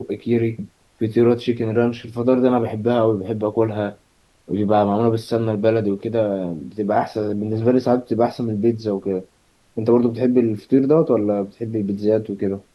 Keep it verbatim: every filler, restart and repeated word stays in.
وإكيري، فطيرة تشيكن رانش. الفطار دي أنا بحبها أوي، بحب أكلها، وبيبقى معمولة بالسمنة البلدي وكده، بتبقى أحسن بالنسبة لي، ساعات بتبقى أحسن من البيتزا وكده. أنت برضو بتحب الفطير دوت ولا بتحب البيتزات وكده؟